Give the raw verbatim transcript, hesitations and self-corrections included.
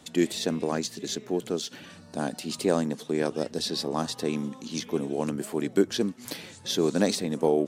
to do to symbolise to the supporters that he's telling the player that this is the last time he's going to warn him before he books him. So the next time the ball